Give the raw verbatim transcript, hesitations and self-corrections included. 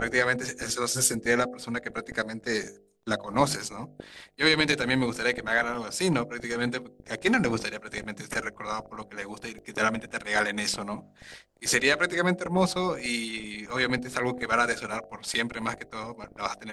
prácticamente eso hace sentir a la persona que prácticamente la conoces, ¿no? Y obviamente también me gustaría que me hagan algo así, ¿no? Prácticamente, ¿a quién no le gustaría prácticamente ser recordado por lo que le gusta y que realmente te regalen eso, ¿no? Y sería prácticamente hermoso y obviamente es algo que van a atesorar por siempre, más que todo, va- la vas a tener